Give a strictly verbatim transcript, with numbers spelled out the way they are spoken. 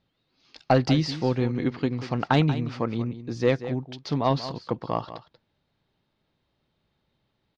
All dies wurde im Übrigen von einigen von Ihnen sehr gut zum Ausdruck gebracht.